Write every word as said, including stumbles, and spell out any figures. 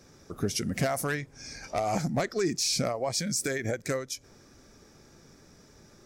for Christian McCaffrey. Uh, Mike Leach, uh, Washington State head coach.